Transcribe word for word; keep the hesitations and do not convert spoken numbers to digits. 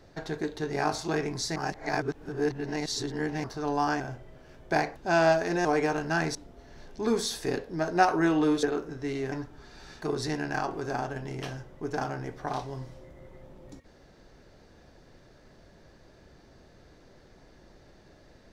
I took it to the oscillating sink. I got the bit and they scissors to the line back, uh, and then I got a nice loose fit, not real loose. The uh, goes in and out without any uh, without any problem.